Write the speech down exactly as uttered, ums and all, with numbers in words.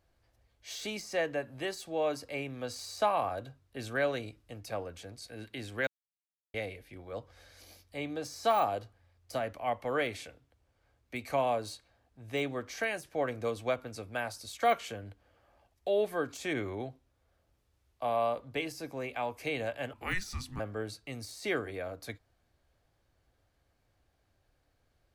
she said that this was a Mossad, Israeli intelligence, Israeli, if you will, a Mossad-type operation, because they were transporting those weapons of mass destruction over to uh, basically Al-Qaeda and ISIS members in Syria to